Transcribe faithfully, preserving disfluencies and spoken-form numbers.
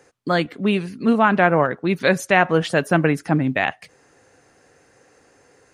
Like, we've move on dot org. We've established that somebody's coming back.